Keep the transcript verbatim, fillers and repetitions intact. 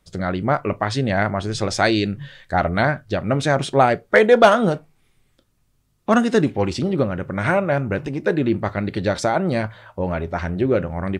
setengah lima lepasin ya, maksudnya selesain. Karena jam enam saya harus live. Pede banget. Orang kita di polisinya juga nggak ada penahanan, berarti kita dilimpahkan di kejaksaannya. Oh nggak ditahan juga dong, orang di